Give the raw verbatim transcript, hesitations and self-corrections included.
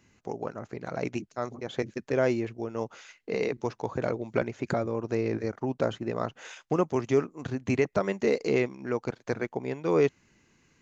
pues bueno, al final hay distancias, etcétera, y es bueno eh, pues coger algún planificador de, de rutas y demás. Bueno, pues yo re- directamente eh, lo que te recomiendo es